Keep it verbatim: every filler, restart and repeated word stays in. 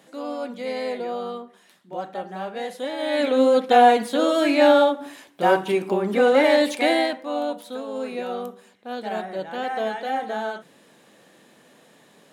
Congelho, bota na veselu tańcują, to ci kądzieleczkę popsują. Ta, ta, ta, ta, ta, ta.